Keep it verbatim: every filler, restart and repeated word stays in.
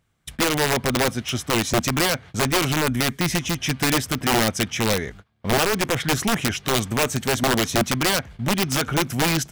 С первого по двадцать шестое сентября задержано две тысячи четыреста тринадцать человек. В народе пошли слухи, что с двадцать восьмого сентября будет закрыт выезд